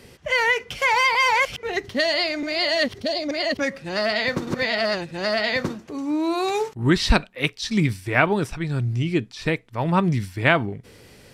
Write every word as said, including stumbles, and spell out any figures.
Wish hat actually Werbung? Das habe ich noch nie gecheckt. Warum haben die Werbung?